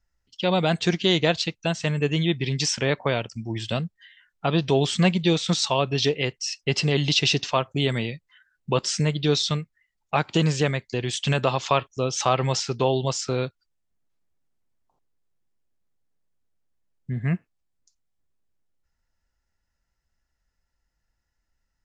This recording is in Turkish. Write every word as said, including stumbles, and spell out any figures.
Ki ama ben Türkiye'yi gerçekten senin dediğin gibi birinci sıraya koyardım bu yüzden. Abi doğusuna gidiyorsun sadece et. Etin elli çeşit farklı yemeği. Batısına gidiyorsun Akdeniz yemekleri üstüne daha farklı sarması, dolması. Hı hı.